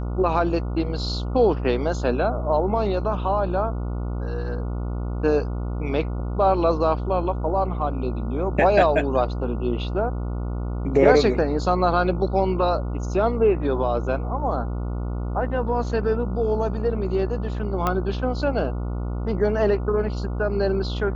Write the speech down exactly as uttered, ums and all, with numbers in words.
hallettiğimiz çoğu şey mesela Almanya'da hala e, işte mektuplarla, zarflarla falan hallediliyor. Bayağı uğraştırıcı işler. Doğrudur. Gerçekten insanlar hani bu konuda isyan da ediyor bazen ama acaba sebebi bu olabilir mi diye de düşündüm. Hani düşünsene bir gün elektronik sistemlerimiz çöktü.